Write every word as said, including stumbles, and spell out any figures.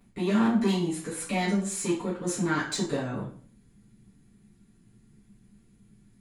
Beyond these, the scandal's secret was not to go.